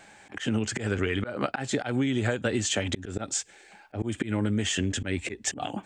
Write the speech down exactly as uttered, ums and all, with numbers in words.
action altogether, really. But actually, I really hope that is changing, because that's I've always been on a mission to make it well,